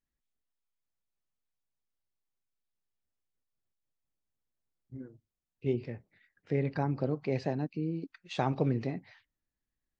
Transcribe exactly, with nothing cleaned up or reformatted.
हम्म, ठीक है। फिर एक काम करो कि ऐसा है ना कि शाम को मिलते हैं।